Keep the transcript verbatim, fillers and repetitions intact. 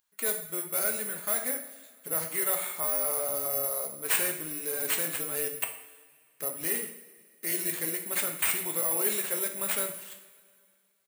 كب بأقل من حاجة، راح جه راح آه، سايب ال- سايب زمايلنا. طب ليه؟ ايه اللي يخليك مثلا تسيبه ده؟ او ايه اللي خلاك مثلا